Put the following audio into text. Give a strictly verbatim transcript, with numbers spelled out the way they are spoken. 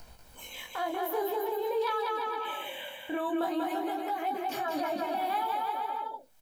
อ่านหนังสือเล่มนี้หรือยังรู้ไหมว่ามันกลายเป็นข่าวใหญ่แล้ว